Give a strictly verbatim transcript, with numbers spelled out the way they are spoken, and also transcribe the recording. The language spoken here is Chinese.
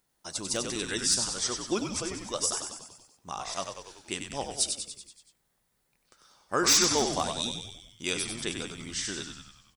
就将这个人吓得是魂飞魄散，马上便报警。而事后法医也从这个女士